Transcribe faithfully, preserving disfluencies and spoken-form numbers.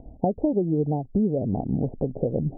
"I told her you would not be there, Mum," whispered Caleb.